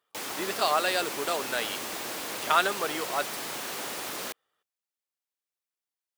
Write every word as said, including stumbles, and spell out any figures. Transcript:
వివిధ ఆలయాలు కూడా ఉన్నాయి. ధ్యానం మరియు ఆధ్యాత్మిక